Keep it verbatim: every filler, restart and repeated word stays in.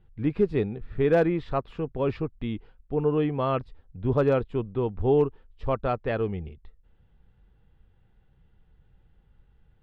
লিখেছেন ফেরারি সাতশো পঁয়ষট্টি, পনেরোই মার্চ দু হাজার চোদ্দ, ভোর ছটা তেরো মিনিট।